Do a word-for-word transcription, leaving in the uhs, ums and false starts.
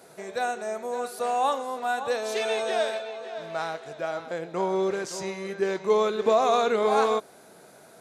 دیدن موسی اومده مقدم نور رسیده گل بارو